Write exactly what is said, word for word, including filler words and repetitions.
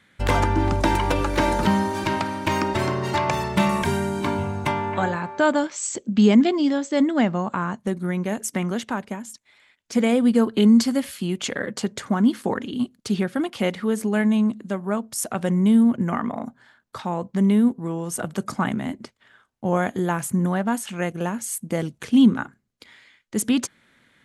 Hola a todos. Bienvenidos de nuevo a the Gringa Spanglish Podcast. Today we go into the future to twenty forty to hear from a kid who is learning the ropes of a new normal called the new rules of the climate, or las nuevas reglas del clima. The speech